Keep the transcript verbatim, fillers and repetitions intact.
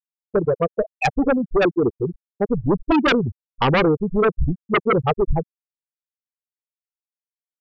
ব্যাপারটা এতখানি খেয়াল করেছেন তাকে বুঝতেই পারিনি আমার অতিথিরা ঠিক লোকের হাতে থাকে।